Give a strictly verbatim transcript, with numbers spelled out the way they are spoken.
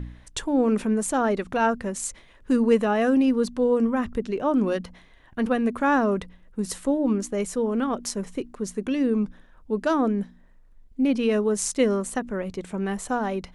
torn from the side of Glaucus, who with Ione was borne rapidly onward, and when the crowd, whose forms they saw not, so thick was the gloom, were gone, Nydia was still separated from their side.